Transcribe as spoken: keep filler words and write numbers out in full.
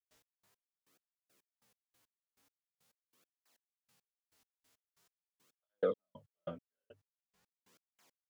أيوه، فاهمك.